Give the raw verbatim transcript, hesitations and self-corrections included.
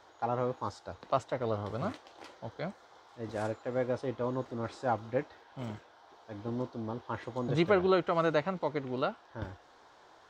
colour হবে পাঁচটা পাঁচটা কালার হবে না ওকে এই যে আরেকটা ব্যাগ আছে এটাও নতুন আসছে আপডেট হুম একদম নতুন মাল পাঁচশো পঞ্চাশ জিপারগুলো একটু আমাদের দেখান পকেটগুলো হ্যাঁ